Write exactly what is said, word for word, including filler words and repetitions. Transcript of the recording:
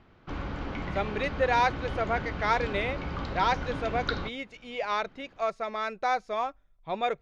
समृद्ध राष्ट्रसभक कारणे राष्ट्रसभक बीच ई आर्थिक असमानतासँ हमर